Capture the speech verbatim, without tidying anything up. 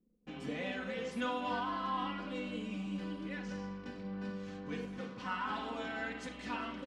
There is no army, yes, with the power to come.